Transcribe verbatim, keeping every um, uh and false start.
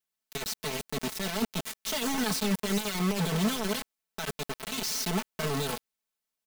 esperienze differenti. C'è una sinfonia in modo minore, particolarissima, la numero